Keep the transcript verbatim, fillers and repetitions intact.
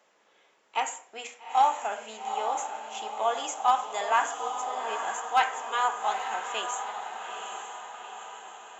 As with all her videos, she polished off the last photo with a wide smile on her face.